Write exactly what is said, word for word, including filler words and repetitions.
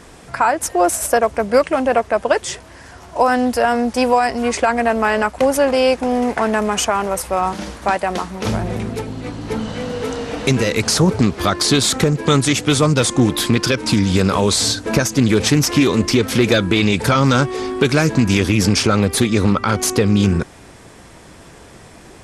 Karlsruhe, das ist der Doktor Bürkle und der Doktor Britsch. Und ähm, die wollten die Schlange dann mal in Narkose legen und dann mal schauen, was wir weitermachen können. In der Exotenpraxis kennt man sich besonders gut mit Reptilien aus. Kerstin Juczynski und Tierpfleger Beni Körner begleiten die Riesenschlange zu ihrem Arzttermin.